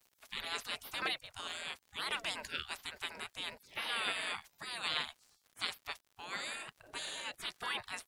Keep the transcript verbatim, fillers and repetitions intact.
And it's like so many people are afraid of being caught with something that the entire freeway just before the checkpoint is